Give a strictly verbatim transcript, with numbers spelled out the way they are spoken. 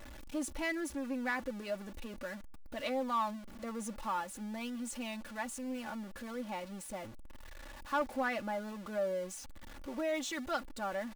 His pen was moving rapidly over the paper, but ere long there was a pause, and laying his hand caressingly on the curly head, he said, "How quiet my little girl is! But where is your book, daughter?"